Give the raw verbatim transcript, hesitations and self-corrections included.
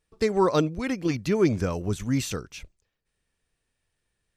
What they were unwittingly doing, though, was research.